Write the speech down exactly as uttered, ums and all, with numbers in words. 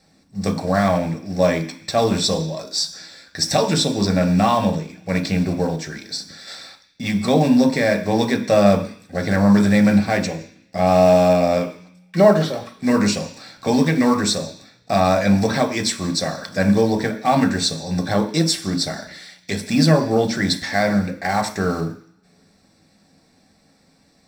the ground like Teldrassil was. Because Teldrassil was an anomaly when it came to world trees. You go and look at, go look at the, why can't I remember the name in Hyjal? Uh, Nordrassil. Nordrassil. Go look at Nordrassil uh, and look how its roots are. Then go look at Amaddrassil and look how its roots are. If these are world trees patterned after